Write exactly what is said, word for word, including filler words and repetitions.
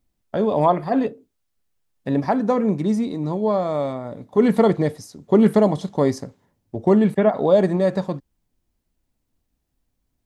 ايوه، هو على محل اللي محل الدوري الانجليزي ان هو كل الفرق بتنافس، وكل الفرق ماتشات كويسه، وكل الفرق وارد ان هي تاخد.